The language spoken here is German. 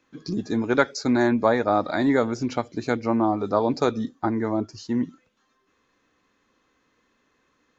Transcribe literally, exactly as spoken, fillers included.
Mitglied im redaktionellen Beirat einiger wissenschaftlicher Journale, darunter die "Angewandte Chemie".